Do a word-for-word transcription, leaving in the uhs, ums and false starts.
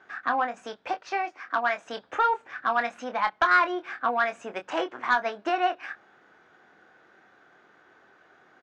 I want to see pictures. I want to see proof. I want to see that body. I want to see the tape of how they did it.